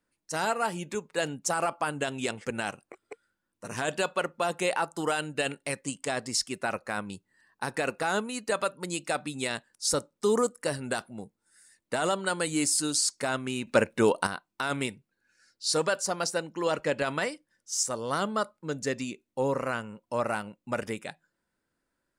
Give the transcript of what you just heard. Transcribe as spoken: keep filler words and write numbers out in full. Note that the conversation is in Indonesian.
cara hidup dan cara pandang yang benar terhadap berbagai aturan dan etika di sekitar kami, agar kami dapat menyikapinya seturut kehendak-Mu. Dalam nama Yesus kami berdoa. Amin. Sobat Samas dan keluarga damai, selamat menjadi orang-orang merdeka.